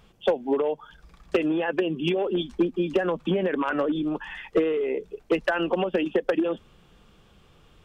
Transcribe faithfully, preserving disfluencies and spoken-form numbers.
sobró, tenía, vendió y, y, y ya no tiene, hermano. Y eh, están, ¿cómo se dice? Periodos